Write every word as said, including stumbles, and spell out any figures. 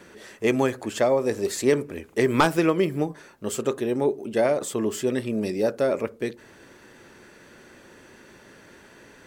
Hemos escuchado desde siempre. Es más de lo mismo. Nosotros queremos ya soluciones inmediatas respecto